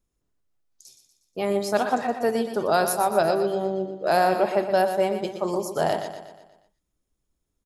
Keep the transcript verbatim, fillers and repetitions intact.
يعني بصراحة الحتة دي بتبقى صعبة قوي، يعني بيبقى الواحد بقى فاهم بيخلص بقى